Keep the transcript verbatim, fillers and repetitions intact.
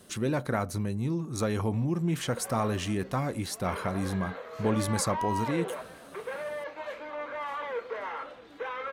veľakrát zmenil, za jeho múrmi však stále žije tá istá charizma. Boli sme sa pozrieť?